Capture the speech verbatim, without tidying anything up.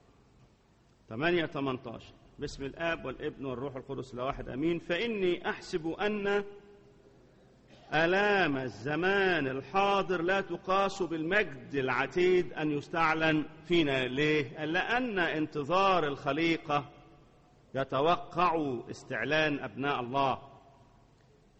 ثمانية ثمانية عشر باسم الآب والابن والروح القدس لواحد أمين. فإني أحسب أن آلام الزمان الحاضر لا تقاس بالمجد العتيد أن يستعلن فينا. ليه؟ لأن انتظار الخليقة يتوقع استعلان أبناء الله.